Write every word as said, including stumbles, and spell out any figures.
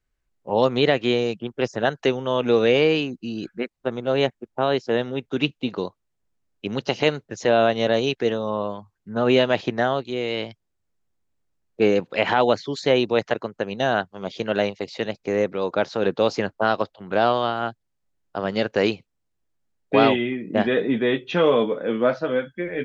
Oh, mira, qué, qué impresionante, uno lo ve y, y de hecho también lo había escuchado y se ve muy turístico y mucha gente se va a bañar ahí, pero no había imaginado que, que es agua sucia y puede estar contaminada. Me imagino las infecciones que debe provocar, sobre todo si no estás acostumbrado a, a bañarte ahí. Sí, Wow, y ya, de, y de hecho eh, vas a ver que